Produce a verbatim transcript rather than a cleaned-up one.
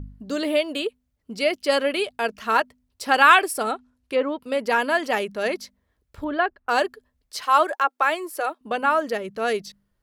दुल्हेन्डी, जे चरड़ी अर्थात छराडसँ के रूपमे जानल जाइत अछि, फूलक अर्क, छाउर आ पानि सँ बनाओल जाइत अछि।